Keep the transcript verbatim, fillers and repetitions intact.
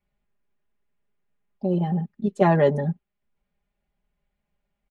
对呀，一家人呢？